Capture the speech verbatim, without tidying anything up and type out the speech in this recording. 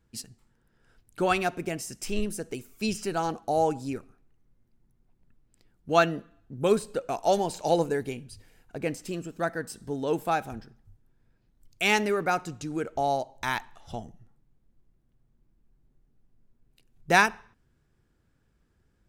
season, going up against the teams that they feasted on all year. Won most, uh, almost all of their games against teams with records below five hundred. And they were about to do it all at home. That